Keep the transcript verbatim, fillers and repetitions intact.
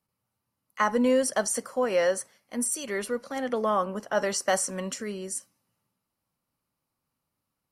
Avenues of sequoias and cedars were planted along with other specimen trees.